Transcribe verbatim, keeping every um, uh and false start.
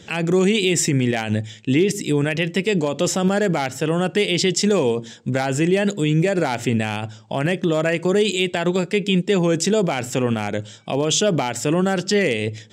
আগ্রহী AC Milan. Leeds United থেকে গত সামারে বার্সেলোনাতে এসেছিল ব্রাজিলিয়ান উইঙ্গার রাফিনা। অনেক লড়াই করেই এই তারকাকে কিনতে হয়েছিল বার্সেলোনার। অবশ্য বার্সেলোনার চেয়ে